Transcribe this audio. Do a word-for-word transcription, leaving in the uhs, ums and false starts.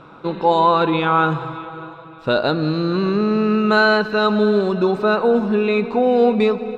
القارعة فأما ثمود فأهلكوا بالطاغية